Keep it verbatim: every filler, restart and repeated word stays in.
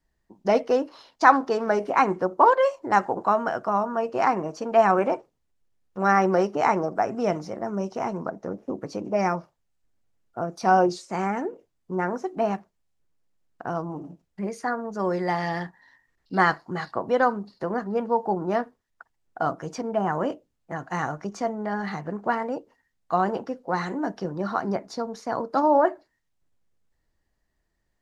Đấy, cái trong cái mấy cái ảnh tớ post ấy là cũng có mỡ- có mấy cái ảnh ở trên đèo đấy đấy. Ngoài mấy cái ảnh ở bãi biển sẽ là mấy cái ảnh bọn tớ chụp ở trên đèo. Ờ, trời sáng, nắng rất đẹp. Ờ, thế xong rồi là mà mà cậu biết không, tớ ngạc nhiên vô cùng nhá. Ở cái chân đèo ấy, ở, à, ở cái chân ờ, Hải Vân Quan ấy, có những cái quán mà kiểu như họ nhận trông xe ô tô ấy.